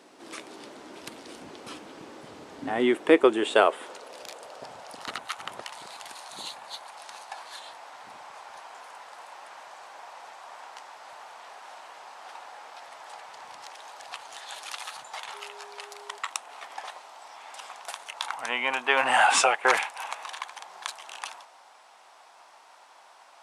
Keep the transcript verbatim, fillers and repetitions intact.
Now you've pickled yourself. What are you gonna do now, sucker?